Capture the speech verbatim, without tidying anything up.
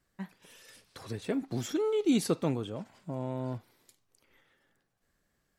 도대체 무슨 일이 있었던 거죠? 어,